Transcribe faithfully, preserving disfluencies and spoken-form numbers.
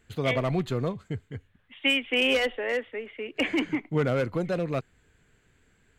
Esto da eh, para mucho, ¿no? Sí, sí, eso es, sí, sí. Bueno, a ver, cuéntanos la...